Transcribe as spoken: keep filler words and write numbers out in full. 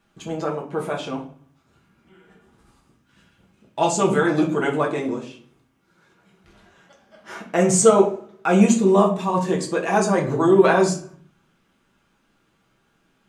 which means I'm a professional. Also very lucrative, like English. And so I used to love politics, but as I grew, as